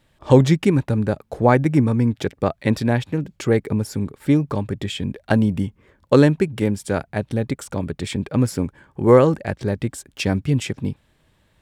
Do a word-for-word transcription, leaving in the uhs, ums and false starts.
ꯍꯧꯖꯤꯛꯀꯤ ꯃꯇꯝꯗ ꯈ꯭ꯋꯥꯏꯗꯒꯤ ꯃꯃꯤꯡ ꯆꯠꯄ ꯏꯟꯇꯔꯅꯦꯁꯅꯦꯜ ꯇ꯭ꯔꯦꯛ ꯑꯃꯁꯨꯡ ꯐꯤꯜꯗ ꯀꯝꯄꯤꯇꯤꯁꯟ ꯑꯅꯤꯗꯤ ꯑꯣꯂꯤꯝꯄꯤꯛ ꯒꯦꯝꯁꯇ ꯑꯦꯊꯂꯦꯇꯤꯛꯁ ꯀꯝꯄꯤꯇꯤꯁꯟ ꯑꯃꯁꯨꯡ ꯋꯔꯜꯗ ꯑꯦꯊꯂꯦꯇꯤꯛꯁ ꯆꯦꯝꯄꯤꯌꯟꯁꯤꯞꯅꯤ꯫